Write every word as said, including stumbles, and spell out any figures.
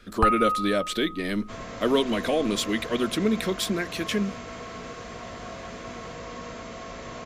Credit after the App State game, I wrote in my column this week, are there too many cooks in that kitchen?